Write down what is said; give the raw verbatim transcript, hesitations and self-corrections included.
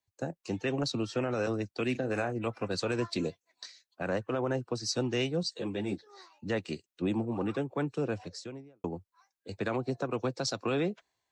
que entrega una solución a la deuda histórica de las y los profesores de Chile. Agradezco la buena disposición de ellos en venir, ya que tuvimos un bonito encuentro de reflexión y diálogo. Esperamos que esta propuesta se apruebe